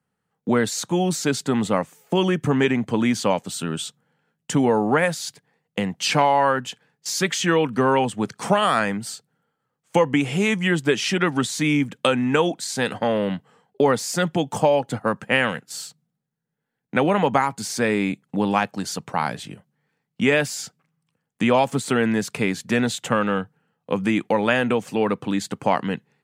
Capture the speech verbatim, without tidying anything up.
where school systems are fully permitting police officers to arrest and charge six-year-old girls with crimes for behaviors that should have received a note sent home or a simple call to her parents. Now, what I'm about to say will likely surprise you. Yes, the officer in this case, Dennis Turner of the Orlando, Florida Police Department,